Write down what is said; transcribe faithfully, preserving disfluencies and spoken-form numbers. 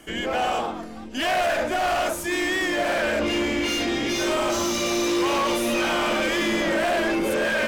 Na jedna si